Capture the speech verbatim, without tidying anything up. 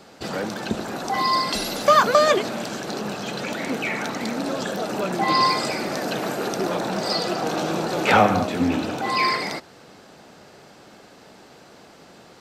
Friend? That man! Come to me.